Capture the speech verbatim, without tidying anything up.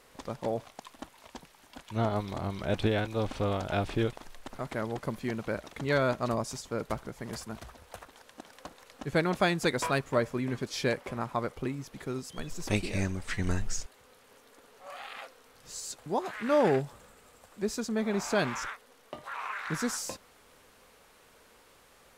Or... No, I'm, I'm at the end of uh, airfield. Okay, we'll come for you in a bit. Can you... Uh, oh no, that's just the back of the thing, isn't it? If anyone finds like a sniper rifle, even if it's shit, can I have it please? Because mine's disappeared. Okay, I'm a free max. S what? No. This doesn't make any sense. Is this...